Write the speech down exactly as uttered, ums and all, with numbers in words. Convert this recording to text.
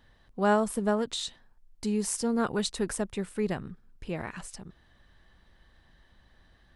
"Well, Savelich, do you still not wish to accept your freedom?" Pierre asked him.